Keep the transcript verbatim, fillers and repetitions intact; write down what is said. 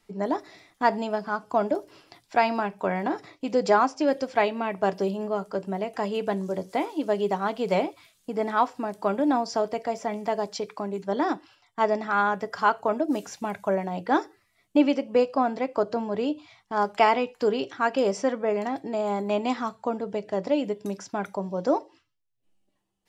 ಇದನ್ನೆಲ್ಲ ಅದನ್ನ ಇವಾಗ ಹಾಕ್ಕೊಂಡು ಫ್ರೈ ಮಾಡ್ಕೊಳ್ಳೋಣ. ಇದು ಜಾಸ್ತಿ ಹೊತ್ತು ಫ್ರೈ ಮಾಡಬಾರ್ದು, ಹಿಂಗು ಹಾಕಿದ್ಮೇಲೆ ಕಹಿ ಬಂದ್ಬಿಡುತ್ತೆ. ಇವಾಗ ಇದಾಗಿದೆ, ಇದನ್ನು ಆಫ್ ಮಾಡಿಕೊಂಡು ನಾವು ಸೌತೆಕಾಯಿ ಸಣ್ಣದಾಗಿ ಹಚ್ಚಿಟ್ಕೊಂಡಿದ್ವಲ್ಲ ಅದನ್ನು ಅದಕ್ಕೆ ಹಾಕ್ಕೊಂಡು ಮಿಕ್ಸ್ ಮಾಡ್ಕೊಳ್ಳೋಣ. ಈಗ ನೀವು ಇದಕ್ಕೆ ಬೇಕು ಅಂದರೆ ಕೊತ್ತಂಬರಿ, ಕ್ಯಾರೆಟ್ ತುರಿ ಹಾಗೆ ಹೆಸರು ಬೇಳೆನ ನೆನೆ ಹಾಕ್ಕೊಂಡು ಬೇಕಾದರೆ ಇದಕ್ಕೆ ಮಿಕ್ಸ್ ಮಾಡ್ಕೊಬೋದು.